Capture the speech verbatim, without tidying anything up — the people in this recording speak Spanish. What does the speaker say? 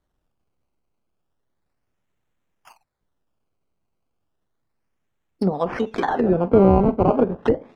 No, sí, claro, yo no te voy a mejorar porque es que